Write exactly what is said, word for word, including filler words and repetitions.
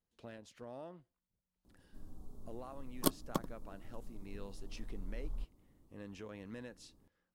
Plan Strong, allowing you to stock up on healthy meals that you can make and enjoy in minutes